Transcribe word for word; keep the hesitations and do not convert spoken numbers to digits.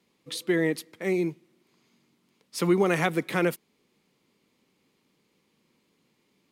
experience pain. So we want to have the kind of